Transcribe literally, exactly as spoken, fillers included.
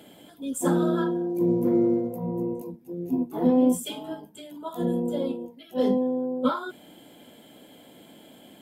你走了，你幸福的梦的